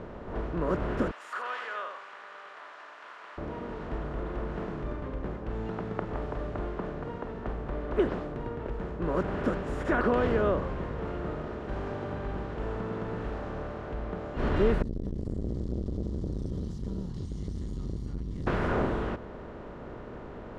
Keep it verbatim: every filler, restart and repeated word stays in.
もっと来いよ。もっと近く来いよ。